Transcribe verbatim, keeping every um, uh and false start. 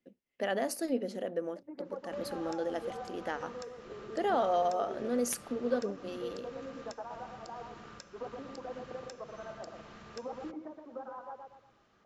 Per adesso mi piacerebbe molto buttarmi sul mondo della fertilità, però non escludo di...